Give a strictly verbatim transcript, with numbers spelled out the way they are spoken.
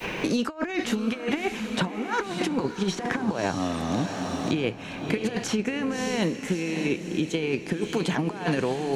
이거를 중계를 전화로 해주기 시작한 거예요. 예. 그래서 지금은 그 이제 교육부 장관으로